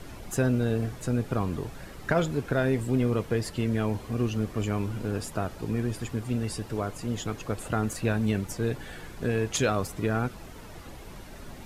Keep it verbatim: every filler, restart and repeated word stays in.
ceny, ceny prądu. Każdy kraj w Unii Europejskiej miał różny poziom startu. My jesteśmy w innej sytuacji niż na przykład Francja, Niemcy czy Austria.